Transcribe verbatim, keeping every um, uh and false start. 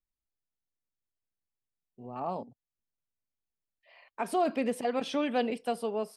Wow. Ach so, ich bin ja selber schuld, wenn ich da sowas